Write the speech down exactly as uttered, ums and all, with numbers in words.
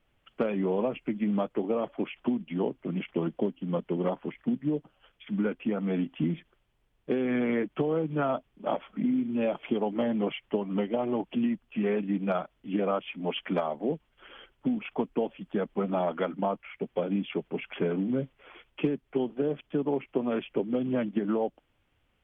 επτά η ώρα στον κινηματογράφο Στούντιο, τον ιστορικό κινηματογράφο Στούντιο στην πλατεία Αμερικής. Ε, το ένα είναι αφιερωμένο στον μεγάλο κλίπτη Έλληνα Γεράσιμο Σκλάβο, που σκοτώθηκε από ένα αγαλμά του στο Παρίσι, όπως ξέρουμε, και το δεύτερο στον Αριστομένη Αγγελόπουλο,